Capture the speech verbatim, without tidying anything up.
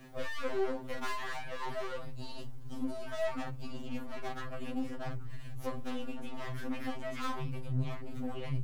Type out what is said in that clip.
ส่งปีจริงๆอะคือไม่เคยจะชอบอะไรกันอย่างเงี้ยไม่พูดเลย